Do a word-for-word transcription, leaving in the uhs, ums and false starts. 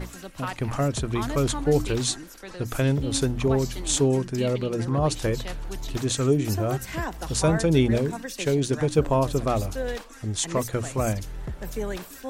At comparatively close quarters, the pennant of Saint George soared to the Arabella's masthead to disillusion her. The Santo Nino chose the better part of valour and struck her flag.